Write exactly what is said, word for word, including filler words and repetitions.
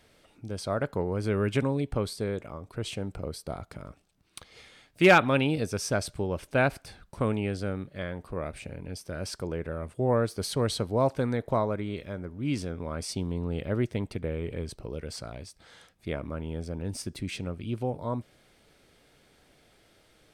This article was originally posted on Christian Post dot com. Fiat money is a cesspool of theft, cronyism, and corruption. It's the escalator of wars, the source of wealth inequality, and the reason why seemingly everything today is politicized. Fiat money is an institution of evil on